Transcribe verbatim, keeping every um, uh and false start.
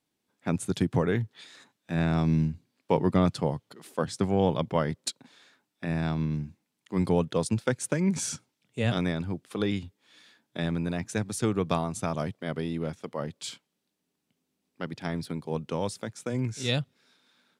hence the two-parter. Um, but we're going to talk, first of all, about um, when God doesn't fix things. Yeah. And then hopefully um, in the next episode we'll balance that out maybe with about maybe times when God does fix things. Yeah.